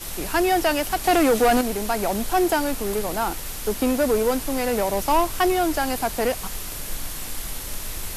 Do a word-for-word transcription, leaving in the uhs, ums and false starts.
한 위원장의 사퇴를 요구하는 이른바 연판장을 돌리거나 또 긴급 의원총회를 열어서 한 위원장의 사퇴를